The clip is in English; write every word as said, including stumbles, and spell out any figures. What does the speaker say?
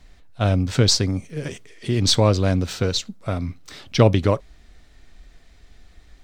Um, the first thing in Swaziland, the first um, job he got